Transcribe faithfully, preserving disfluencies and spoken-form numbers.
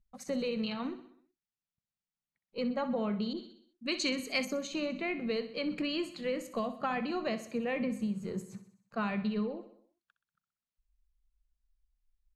of selenium in the body, which is associated with increased risk of cardiovascular diseases. Cardiovascular